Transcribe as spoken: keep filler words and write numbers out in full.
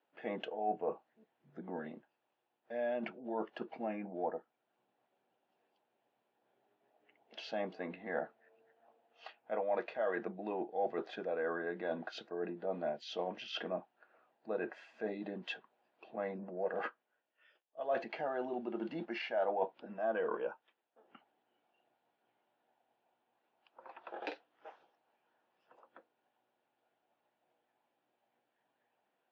paint over the green and work to plain water. Same thing here. I don't want to carry the blue over to that area again because I've already done that, so I'm just going to let it fade into plain water. I like to carry a little bit of a deeper shadow up in that area.